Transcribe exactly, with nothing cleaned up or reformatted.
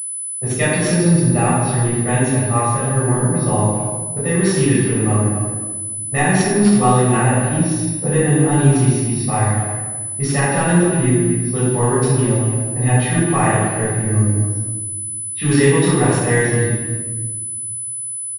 The skepticisms and doubts her new friends had tossed at her weren't resolved, but they receded for the moment. Madison was dwelling not at peace, but in an uneasy ceasefire. She sat down in the pew, slid forward to kneel, and had true quiet for a few moments. She was able to rest there as needed.